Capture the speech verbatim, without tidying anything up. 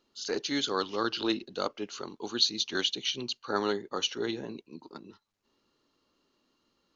Statutes are largely adopted from overseas jurisdictions, primarily Australia and England.